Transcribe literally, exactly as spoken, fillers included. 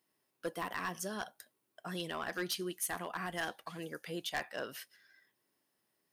But that adds up. You know, every two weeks that'll add up on your paycheck of